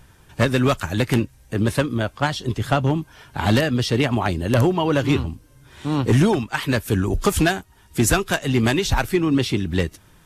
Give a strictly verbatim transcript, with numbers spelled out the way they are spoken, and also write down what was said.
هذا الواقع، لكن ما قاعش انتخابهم على مشاريع معينه لا هما ولا غيرهم. مم. اليوم احنا في وقفنا في زنقه اللي مانيش عارفين وين ماشي البلاد.